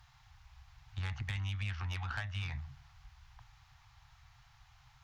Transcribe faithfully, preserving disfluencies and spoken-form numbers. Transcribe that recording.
Я тебя не вижу, не выходи.